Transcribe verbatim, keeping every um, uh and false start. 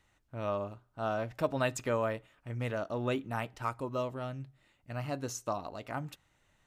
Uh, uh, a couple nights ago, I, I made a, a late night Taco Bell run, and I had this thought, like, I'm